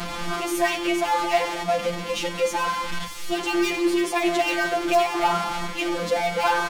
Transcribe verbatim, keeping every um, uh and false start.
side के साथ है मल्टीप्लिकेशन के साथ, तो जब ये दूसरी साइड जाएगा तो क्या होगा, ये हो जाएगा